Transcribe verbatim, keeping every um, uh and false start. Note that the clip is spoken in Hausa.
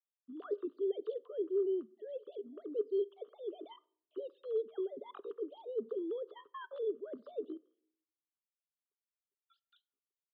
Moki ko jini sosai wanda ke kasan gada. Sisi ga maza a tafi garejin mota a unguwar Jaji.